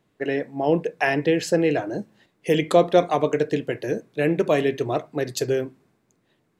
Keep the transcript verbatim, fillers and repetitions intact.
Mount ആൻഡേഴ്സണിലാണ് helicopter അപകടത്തിൽപ്പെട്ട് രണ്ട് പൈലറ്റുമാർ മരിച്ചത്.